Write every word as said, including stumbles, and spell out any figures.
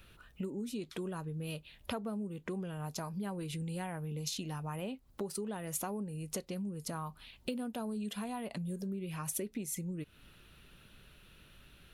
လူဦးရေတိုးလာပေမဲ့ထောက်ပံ့မှုတွေတိုးမလာတာကြောင့်မျှဝေယူနေရတာတွေလည်းရှိလာပါတယ်။ပိုဆိုးလာတဲ့စားဝတ်နေရေးကျက်တဲမှုတွေကြောင့်အိမ်တော်တာဝန်ယူထားရတဲ့အမျိုးသမီးတွေဟာစိတ်ဖိစီးမှုတွေ